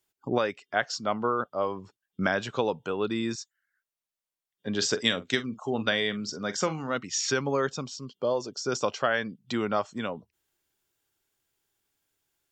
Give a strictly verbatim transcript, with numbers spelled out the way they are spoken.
like X number of magical abilities and just, you know, give them cool names, and like some of them might be similar to some, some spells exist. I'll try and do enough, you know,